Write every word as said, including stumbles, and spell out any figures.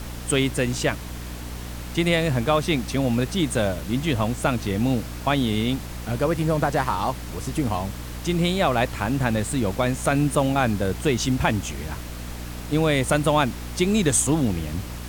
追真相。今天很高兴请我们的记者林俊宏上节目，欢迎。呃，各位听众大家好，我是俊宏。今天要来谈谈的是有关三中案的最新判决啊。因为三中案经历了十五年，